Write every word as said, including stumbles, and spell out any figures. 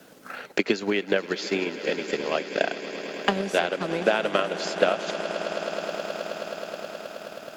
because we had never seen anything like that. That, that amount of stuff.